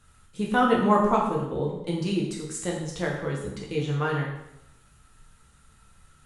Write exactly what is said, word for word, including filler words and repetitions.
He found it more profitable, indeed, to extend his territories into Asia Minor.